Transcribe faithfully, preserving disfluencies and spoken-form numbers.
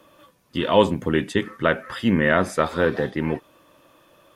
Die Außenpolitik bleibt primär Sache der Demokratie.